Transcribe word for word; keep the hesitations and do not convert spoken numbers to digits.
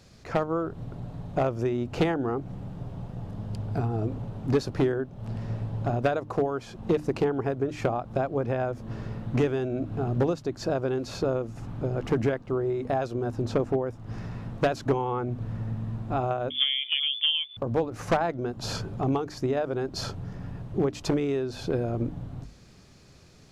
cover of the camera uh, disappeared. Uh, that, of course, if the camera had been shot, that would have given uh, ballistics evidence of uh, trajectory, azimuth, and so forth. That's gone. Uh, or bullet fragments amongst the evidence, which to me is um,